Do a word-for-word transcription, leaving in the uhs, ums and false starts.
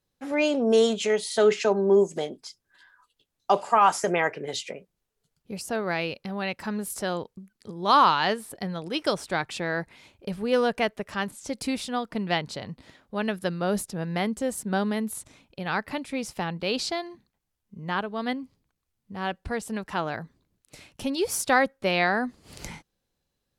every major social movement across American history. You're so right. And when it comes to laws and the legal structure, if we look at the Constitutional Convention, one of the most momentous moments in our country's foundation, not a woman, not a person of color. Can you start there?